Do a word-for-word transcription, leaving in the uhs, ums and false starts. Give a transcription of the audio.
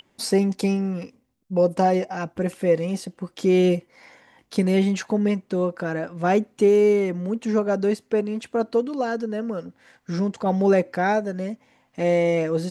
sei em quem botar a preferência, porque, que nem a gente comentou, cara, vai ter muito jogador experiente pra todo lado, né, mano? Junto com a molecada, né? É, os